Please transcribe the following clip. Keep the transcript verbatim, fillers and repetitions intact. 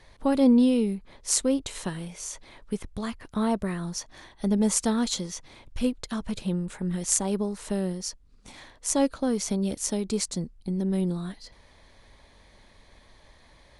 What a new, sweet face, with black eyebrows and the moustaches, peeped up at him from her sable furs, so close and yet so distant in the moonlight.